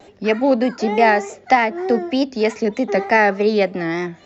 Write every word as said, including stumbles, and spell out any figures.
Я буду тебя стать тупить, если ты такая вредная.